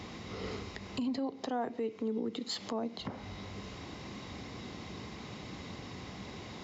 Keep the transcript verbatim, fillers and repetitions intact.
И до утра опять не будет спать.